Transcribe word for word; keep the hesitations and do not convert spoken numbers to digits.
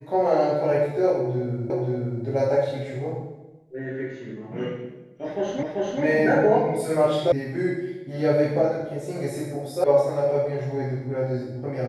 comme un correcteur de, de, de la tactique, tu vois. Oui, effectivement, oui. Non, franchement, franchement, Mais d'accord. dans ce match-là, au début, il n'y avait pas de pressing et c'est pour ça que Barça n'a pas bien joué depuis la deuxième, première